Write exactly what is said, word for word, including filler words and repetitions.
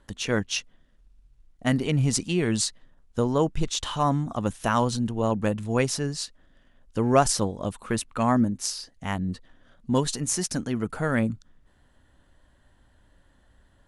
the church, and in his ears the low-pitched hum of a thousand well-bred voices, the rustle of crisp garments, and, most insistently recurring,